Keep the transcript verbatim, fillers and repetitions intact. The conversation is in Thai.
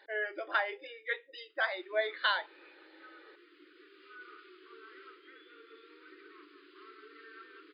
เออสะพายทีก็ดีใจด้วยค่ะ